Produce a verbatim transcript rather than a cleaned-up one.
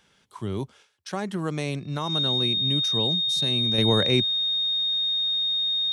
crew tried to remain nominally neutral, saying they were a